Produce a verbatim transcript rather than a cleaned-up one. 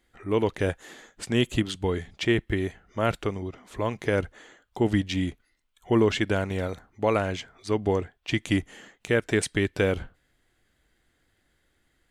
Loloke, Snake Hips Boy, Csépé, Márton úr, Flanker, Kovicsi, Hollósi Dániel, Balázs, Zobor, Csiki, Kertész Péter,